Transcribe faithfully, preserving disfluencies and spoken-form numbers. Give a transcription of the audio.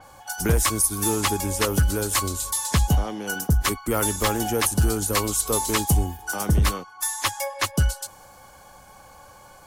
Blessings to those that deserve blessings. Amen. Ik ben aan die banning to those that won't stop eating. Amen.